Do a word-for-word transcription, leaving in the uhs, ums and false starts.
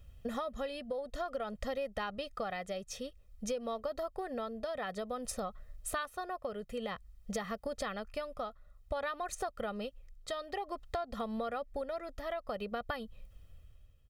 ହ ଭଳି ବୌଦ୍ଧ ଗ୍ରନ୍ଥରେ ଦାବି କରାଯାଇଛି ଯେ ମଗଧକୁ ନନ୍ଦ ରାଜବଂଶ ଶାସନ କରୁଥିଲା, ଯାହାକୁ ଚାଣକ୍ୟଙ୍କ ପରାମର୍ଶକ୍ରମେ ଚନ୍ଦ୍ରଗୁପ୍ତ ଧମ୍ମର ପୁନରୁଦ୍ଧାର କରିବା ପାଇଁ